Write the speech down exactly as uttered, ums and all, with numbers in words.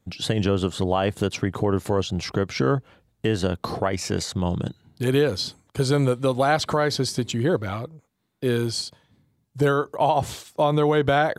Saint Joseph's life that's recorded for us in Scripture is a crisis moment. It is. Because then the, the last crisis that you hear about is they're off on their way back